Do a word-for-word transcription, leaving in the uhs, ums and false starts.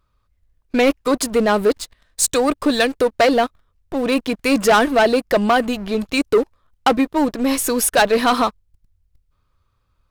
ਮੈਂ ਕੁੱਝ ਦਿਨਾਂ ਵਿੱਚ ਸਟੋਰ ਖੁੱਲ੍ਹਣ ਤੋਂ ਪਹਿਲਾਂ ਪੂਰੇ ਕੀਤੇ ਜਾਣ ਵਾਲੇ ਕੰਮਾਂ ਦੀ ਗਿਣਤੀ ਤੋਂ ਅਭਿਭੂਤ ਮਹਿਸੂਸ ਕਰ ਰਿਹਾ ਹਾਂ।